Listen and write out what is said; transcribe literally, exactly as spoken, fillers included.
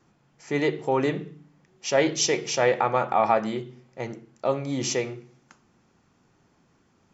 Philip Hoalim Syed Sheikh Syed Ahmad Al Hadi and Ng Yi Sheng